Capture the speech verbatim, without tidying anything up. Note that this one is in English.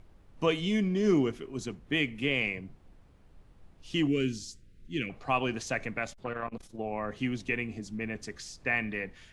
But you knew if it was a big game, he was, you know, probably the second best player on the floor. He was getting his minutes extended.